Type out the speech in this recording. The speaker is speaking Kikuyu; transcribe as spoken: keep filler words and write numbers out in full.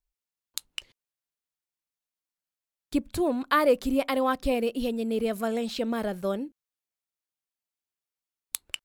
Kiptum arekirie arĩ wa kerĩ ihenya-inĩ rĩa Valencia Marathon